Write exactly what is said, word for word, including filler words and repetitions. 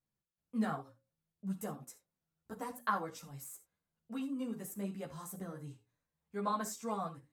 No, we don't. But that's our choice. We knew this may be a possibility. Your mom is strong,